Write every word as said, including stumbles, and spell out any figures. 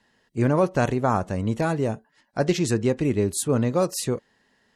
e una volta arrivata in Italia ha deciso di aprire il suo negozio